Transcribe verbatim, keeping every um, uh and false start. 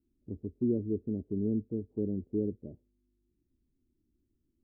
Las profecías de su nacimiento fueron ciertas.